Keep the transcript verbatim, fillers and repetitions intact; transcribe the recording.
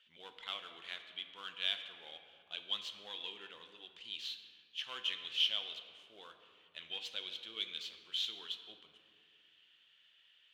More powder would have to be burned after all. I once more loaded our little piece, charging with shell as before, and whilst I was doing this, our pursuers opened.